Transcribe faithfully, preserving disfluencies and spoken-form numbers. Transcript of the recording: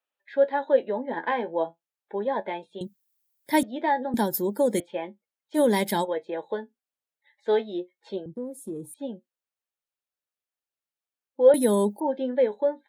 说他会永远爱我，不要担心，他一旦弄到足够的钱，就来找我结婚，所以请多写信。我有固定未婚